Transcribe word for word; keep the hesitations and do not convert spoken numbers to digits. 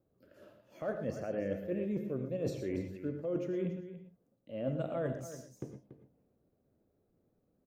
Harkness had an affinity for ministry through poetry and the arts.